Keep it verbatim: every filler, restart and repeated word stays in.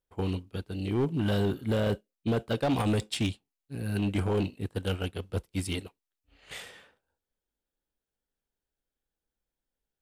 ሆኑበት ነው ለመጠቀም አመቺ እንዲሆን የተደረገበት ጊዜ ነው